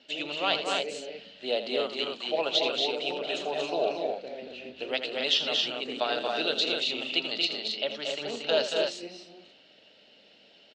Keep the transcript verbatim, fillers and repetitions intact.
human rights, the idea of the equality of all people before the law, the recognition of the inviolability of human dignity in every single person.